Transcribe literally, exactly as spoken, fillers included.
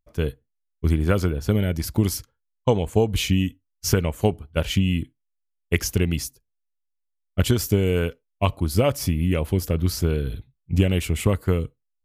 Utilizează de asemenea discurs homofob și xenofob, dar și extremist. Aceste acuzații au fost aduse Dianei Șoșoacă